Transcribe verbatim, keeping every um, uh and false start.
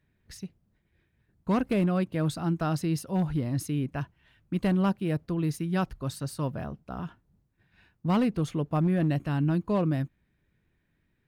Korkein oikeus antaa siis ohjeen siitä, miten lakia tulisi jatkossa soveltaa. Valituslupa myönnetään noin kolmeen